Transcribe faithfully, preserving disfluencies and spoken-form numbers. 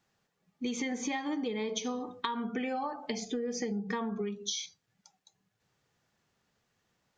Licenciado en Derecho, amplió estudios en Cambridge.